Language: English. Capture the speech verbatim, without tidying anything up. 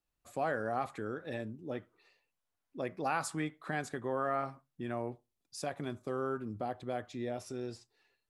fire after. And like, like last week, Kranjska Gora, you know, second and third and back-to-back G S's.